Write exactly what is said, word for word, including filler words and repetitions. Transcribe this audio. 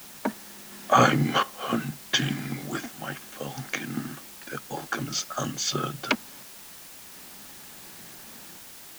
I'm hunting with my falcon, the alchemist answered.